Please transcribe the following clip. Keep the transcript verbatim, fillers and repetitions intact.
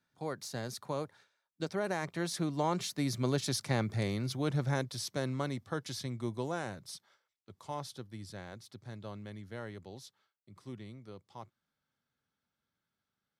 report says, quote, the threat actors who launched these malicious campaigns would have had to spend money purchasing Google Ads. The cost of these ads depend on many variables, including the pop